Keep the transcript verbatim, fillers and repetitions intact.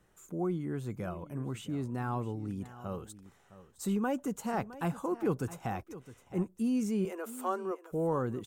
four years ago and where she is now the lead host. So you might detect, I hope you'll detect, an easy and a fun rapport that